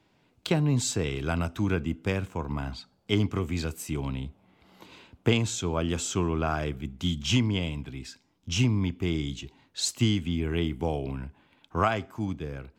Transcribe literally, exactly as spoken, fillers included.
che hanno in sé la natura di performance e improvvisazioni. Penso agli assolo live di Jimi Hendrix, Jimmy Page, Stevie Ray Vaughan, Ry Cooder,